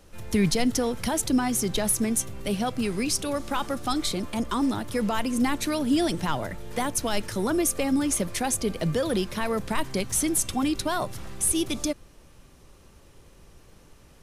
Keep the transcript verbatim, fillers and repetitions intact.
Through gentle, customized adjustments, they help you restore proper function and unlock your body's natural healing power. That's why Columbus families have trusted Ability Chiropractic since twenty twelve. See the difference.